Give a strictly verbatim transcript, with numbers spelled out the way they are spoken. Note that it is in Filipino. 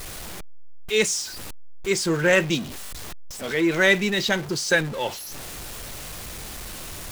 is is ready. Okay, ready na siyang to send off.